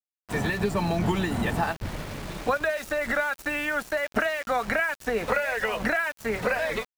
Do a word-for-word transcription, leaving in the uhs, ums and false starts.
Det är lite som Mongoliet här. One day say grazie, you say prego, grazie, prego, grazie, prego.